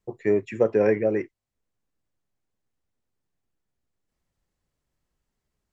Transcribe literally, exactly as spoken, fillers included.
Donc, euh, tu vas te régaler.